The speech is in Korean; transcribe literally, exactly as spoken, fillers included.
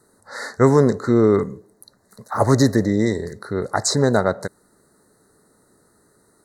여러분, 그 아버지들이 그 아침에 나갔다